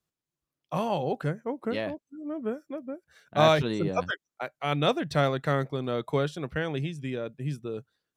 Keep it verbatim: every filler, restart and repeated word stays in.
Oh, okay, okay, yeah, okay, not bad, not bad. Actually, uh, another, uh, another Tyler Conklin uh, question. Apparently, he's the uh, he's the